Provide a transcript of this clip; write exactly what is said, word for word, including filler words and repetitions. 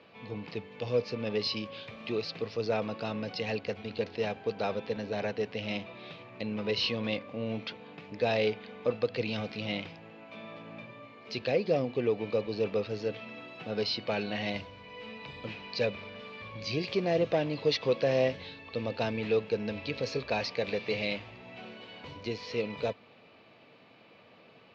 घूमते बहुत से मवेशी जो इस पुरफ़ज़ा मकाम में चहलकदमी करते आपको दावत नज़ारा देते हैं। इन मवेशियों में ऊँट, गाय और बकरियां होती हैं। चिकाई गाँव के लोगों का गुज़र बसर मवेशी पालना है और जब झील किनारे पानी खुश्क होता है तो मकामी लोग गंदम की फसल काश्त कर लेते हैं, जिससे उनका